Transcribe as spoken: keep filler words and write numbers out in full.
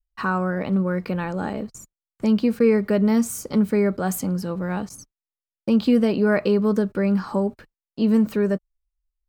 power, and work in our lives. Thank you for your goodness and for your blessings over us. Thank you that you are able to bring hope even through the